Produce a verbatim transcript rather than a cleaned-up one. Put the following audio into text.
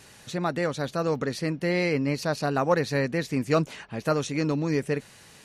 José Mateos ha estado presente en esas labores de extinción, ha estado siguiendo muy de cerca